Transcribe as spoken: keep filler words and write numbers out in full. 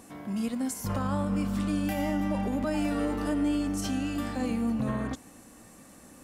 Мирно спал Вифлеем, убаюканный тихою ночью.